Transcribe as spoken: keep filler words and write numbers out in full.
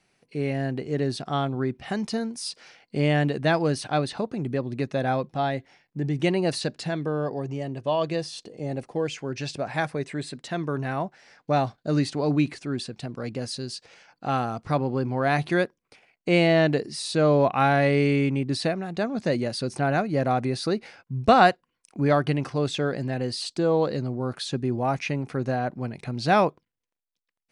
and it is on repentance. And that was, I was hoping to be able to get that out by the beginning of September or the end of August. And of course, we're just about halfway through September now. Well, at least a week through September, I guess, is uh, probably more accurate. And so I need to say I'm not done with that yet. So it's not out yet, obviously, but we are getting closer, and that is still in the works. So be watching for that when it comes out.